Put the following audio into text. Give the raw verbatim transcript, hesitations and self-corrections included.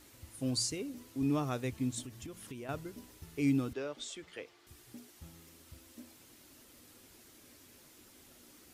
foncé ou noir avec une structure friable et une odeur sucrée.